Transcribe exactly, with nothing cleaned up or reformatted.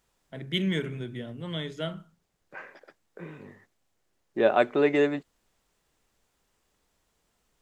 Hani bilmiyorum da bir yandan, o yüzden. Ya aklına gelebilecek